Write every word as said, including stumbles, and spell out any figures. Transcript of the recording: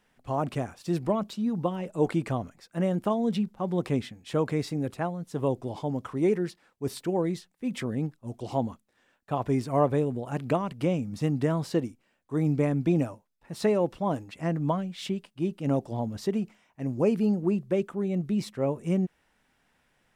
Podcast is brought to you by Okie Comics, an anthology publication showcasing the talents of Oklahoma creators with stories featuring Oklahoma. Copies are available at Got Games in Del City, Green Bambino, Paseo Plunge, and My Chic Geek in Oklahoma City, and Waving Wheat Bakery and Bistro in